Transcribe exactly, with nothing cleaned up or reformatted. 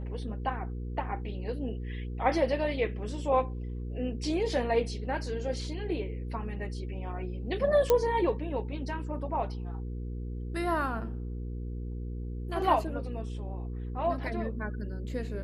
不是什么大大病，就是而且这个也不是说嗯精神类疾病，它只是说心理方面的疾病而已。你不能说现在有病有病，这样说多不好听啊。对啊，那他老婆都这么说，然后他就他可能确实